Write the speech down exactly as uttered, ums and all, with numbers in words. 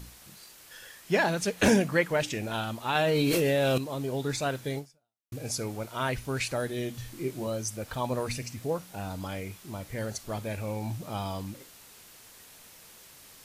Yeah, that's a great question. Um, I am on the older side of things. And so when I first started, it was the Commodore sixty-four. Uh, my, my parents brought that home. Um,